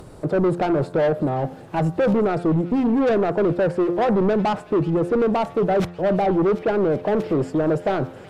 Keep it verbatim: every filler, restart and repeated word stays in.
and all those kind of stuff now. As it has been now, so the E U are going to talk, say all the member states, the same member state that other European uh, countries, you understand?